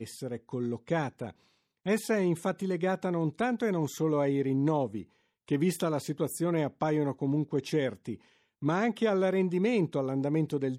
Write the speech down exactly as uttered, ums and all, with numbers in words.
essere collocata. Essa è infatti legata non tanto e non solo ai rinnovi, che vista la situazione appaiono comunque certi, ma anche al rendimento, all'andamento del